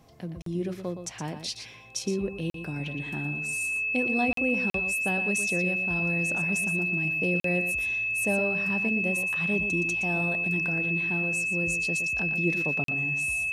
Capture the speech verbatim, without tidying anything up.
a beautiful touch to a garden house. It likely helps that wisteria flowers are some of my favorites, so having this added detail in a garden house was just a beautiful bonus.